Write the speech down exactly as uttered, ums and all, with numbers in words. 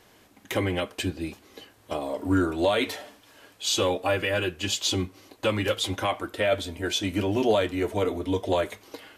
coming up to the uh, rear light. So I've added just some, dummied up some copper tabs in here so you get a little idea of what it would look like